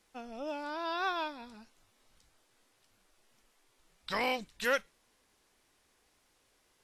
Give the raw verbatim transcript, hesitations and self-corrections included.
Ah. Go get